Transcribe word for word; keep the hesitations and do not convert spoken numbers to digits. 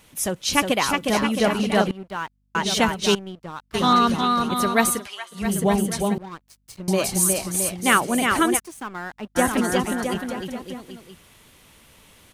So check so it out, w w w dot chef jamie dot com. It's a recipe you won't, won't want to miss. miss. Now, when it now, comes when to summer, I definitely, definitely, definitely, definitely, definitely